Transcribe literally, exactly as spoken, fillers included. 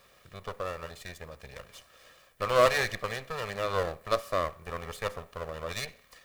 Instituto para el Análisis de Materiales. La nueva área de equipamiento, denominado Plaza de la Universidad Autónoma de Madrid,